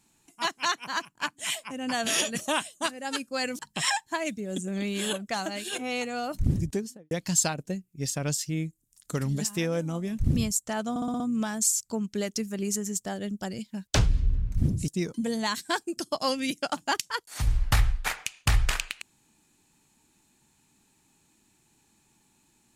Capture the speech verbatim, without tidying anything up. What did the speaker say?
Era nada, no era mi cuerpo. Ay, Dios mío, caballero. ¿Te gustaría casarte y estar así con un claro. vestido de novia? Mi estado más completo y feliz es estar en pareja. Vestido blanco, obvio.